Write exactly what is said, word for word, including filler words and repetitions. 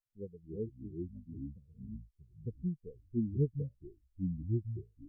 for the work of the people who live there, who live there.